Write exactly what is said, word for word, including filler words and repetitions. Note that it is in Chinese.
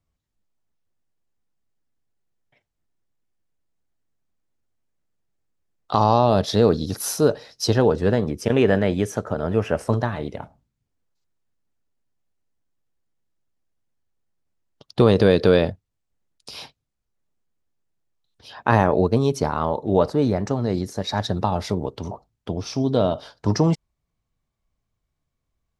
哦，只有一次。其实我觉得你经历的那一次可能就是风大一点儿。对对对。哎，我跟你讲，我最严重的一次沙尘暴是我读读书的。